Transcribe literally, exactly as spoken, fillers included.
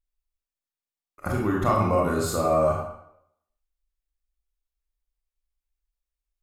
I think what you're talking about is uh,